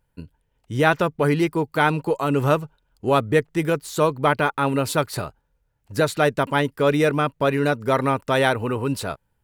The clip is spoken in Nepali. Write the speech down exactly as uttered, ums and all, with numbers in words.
या त पहिलेको कामको अनुभव वा व्यक्तिगत सौकबाट आउन सक्छ जसलाई तपाईँ करियरमा परिणत गर्न तयार हुनुहुन्छ।